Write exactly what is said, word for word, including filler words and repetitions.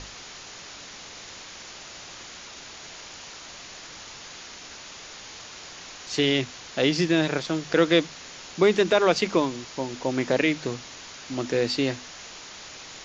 Sí, ahí sí tienes razón. Creo que voy a intentarlo así con, con, con mi carrito, como te decía.